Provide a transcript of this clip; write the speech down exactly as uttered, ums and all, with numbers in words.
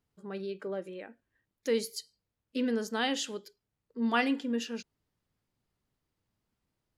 в моей голове. То есть, именно, знаешь, вот маленькими шажками.